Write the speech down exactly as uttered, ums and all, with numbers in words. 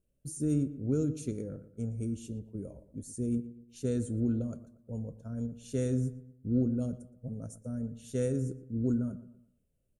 You say wheelchair in Haitian Creole. You say chaise roulante. One more time. Chaise roulante. One last time. Chaise roulante.